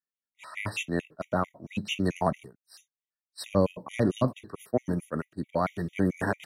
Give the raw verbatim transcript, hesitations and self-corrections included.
passionate about reaching an audience. So I love to perform in front of people. I've been doing that